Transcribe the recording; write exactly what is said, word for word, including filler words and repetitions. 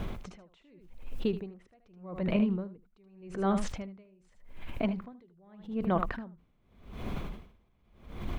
To tell truth, he had been expecting Robin any moment during these last ten days, and had wondered why he had not come.